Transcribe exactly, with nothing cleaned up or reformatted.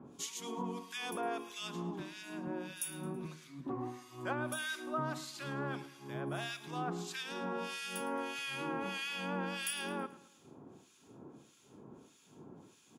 Shoot тебе плащем, тебе плащем, тебе плащем.